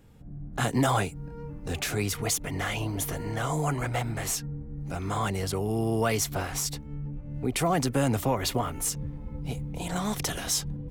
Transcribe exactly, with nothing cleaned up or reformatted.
At night, the trees whisper names that no one remembers, but mine is always first. We tried to burn the forest once. He, he laughed at us.